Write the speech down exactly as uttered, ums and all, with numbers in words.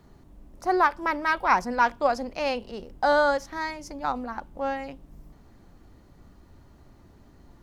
ฉันรักมันมากกว่าฉันรักตัวฉันเองอีกเออใช่ฉันยอมรับเว้ย